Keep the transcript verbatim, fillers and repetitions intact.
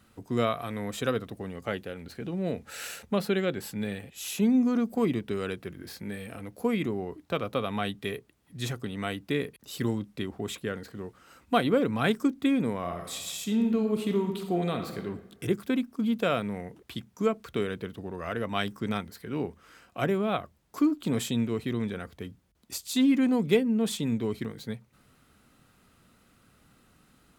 僕があの調べたところには書いてあるんですけども、まあ、それがですねシングルコイルと言われているですねあのコイルをただただ巻いて磁石に巻いて拾うっていう方式があるんですけど、まあ、いわゆるマイクっていうのは振動を拾う機構なんですけど、エレクトリックギターのピックアップと言われているところがあれがマイクなんですけど、あれは空気の振動を拾うんじゃなくてスチールの弦の振動を拾うんですね。